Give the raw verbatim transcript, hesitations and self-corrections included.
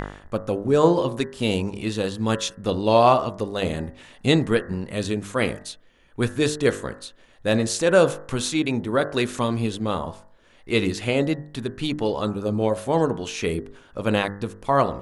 but the will of the king is as much the law of the land in Britain as in France, with this difference, that instead of proceeding directly from his mouth, it is handed to the people under the more formidable shape of an act of Parliament.